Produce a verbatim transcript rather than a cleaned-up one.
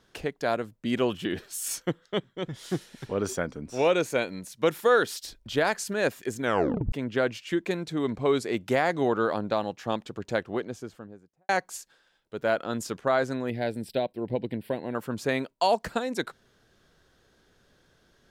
kicked out of Beetlejuice. What a sentence. What a sentence. But first, Jack Smith is now asking Judge Chutkan to impose a gag order on Donald Trump to protect witnesses from his attacks. But that, unsurprisingly, hasn't stopped the Republican frontrunner from saying all kinds of